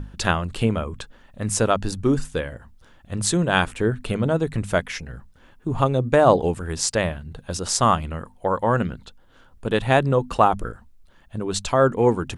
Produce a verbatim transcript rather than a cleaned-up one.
town came out and set up his booth there, and soon after came another confectioner, who hung a bell over his stand as a sign or, or ornament, but it had no clapper, and it was tarred over to